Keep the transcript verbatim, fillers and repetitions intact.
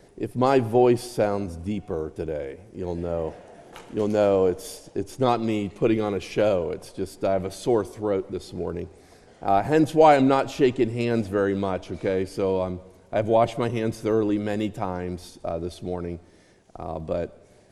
If my voice sounds deeper today, you'll know. You'll know it's it's not me putting on a show. It's just I have a sore throat this morning. Uh, hence why I'm not shaking hands very much, okay? So I'm, I've washed my hands thoroughly many times uh, this morning. Uh, but